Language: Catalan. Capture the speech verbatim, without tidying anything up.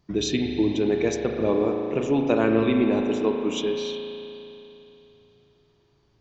de cinc punts en aquesta prova resultaran eliminades del procés.